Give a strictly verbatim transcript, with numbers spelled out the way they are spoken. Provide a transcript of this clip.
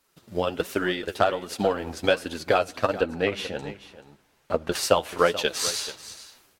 one to three. The title of this morning's message is God's condemnation of the self-righteous.